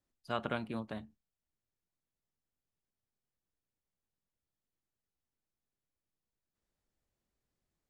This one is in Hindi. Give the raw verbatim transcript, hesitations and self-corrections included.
सात रंग क्यों होते हैं?